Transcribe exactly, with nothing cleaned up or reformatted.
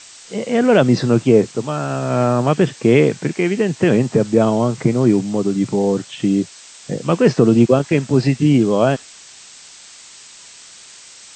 E, e allora mi sono chiesto, ma, ma perché? Perché evidentemente abbiamo anche noi un modo di porci, eh, ma questo lo dico anche in positivo, eh.